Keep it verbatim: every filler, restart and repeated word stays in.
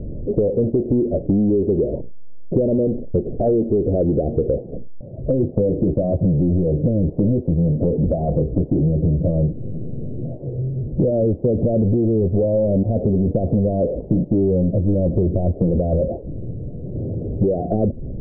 to our Institute a few years ago. Gentlemen, it's always great to have you back with us. Hey, folks, it's awesome to be here. Thanks. So this is an important topic. Appreciate you making time. Yeah, I'm so glad to be here as well. I'm happy to be talking about C Q, and as you know, I'm pretty passionate about it. Yeah, absolutely.